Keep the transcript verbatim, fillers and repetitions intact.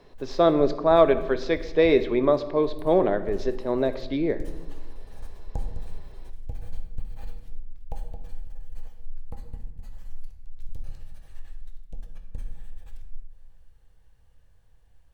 The sun was clouded for six days. We must postpone our visit till next year.